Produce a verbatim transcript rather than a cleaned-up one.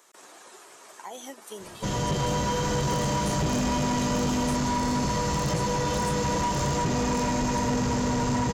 I have been